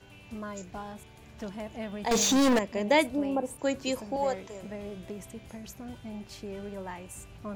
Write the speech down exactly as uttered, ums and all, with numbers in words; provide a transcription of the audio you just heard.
Афина, когда день морской пехоты?